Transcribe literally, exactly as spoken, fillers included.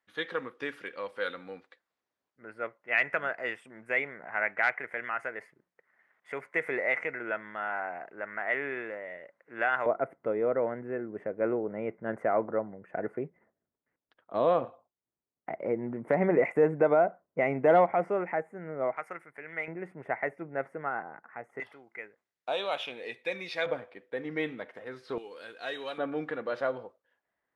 الفكرة ما بتفرق آه فعلًا ممكن. بالضبط، يعني أنت ما اش زي ما هارجّعك لفيلم عسل أسود، شُفت في الآخر لمّا لمّا قال لأ هاوقّف الطيارة وانزل وشغّلوا أغنية نانسي عجرم ومش عارف إيه، آه. إن فاهم الإحساس ده بقى؟ يعني ده لو حصل حاسس إنه لو حصل في فيلم English مش هاحسّه بنفس ما حسّيته وكده. أيوه عشان التاني شبهك، التاني منّك تحسّه أيوه أنا ممكن أبقى شبهه.